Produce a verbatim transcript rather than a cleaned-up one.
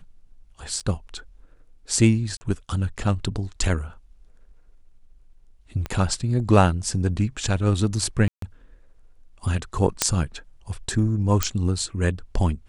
I stopped, seized with unaccountable terror. In casting a glance in the deep shadows of the spring, I had caught sight of two motionless red points.